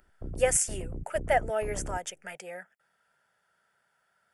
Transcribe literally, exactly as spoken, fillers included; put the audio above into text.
Yes, you. Quit that lawyer's logic, my dear.